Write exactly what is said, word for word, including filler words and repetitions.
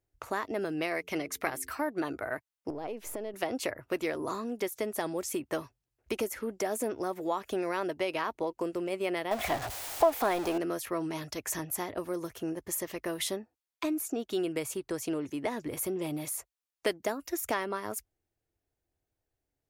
Platinum American Express card member, life's an adventure with your long-distance amorcito. Because who doesn't love walking around the Big Apple con tu media naranja? Or finding the most romantic sunset overlooking the Pacific Ocean? And sneaking in besitos inolvidables in Venice. The Delta SkyMiles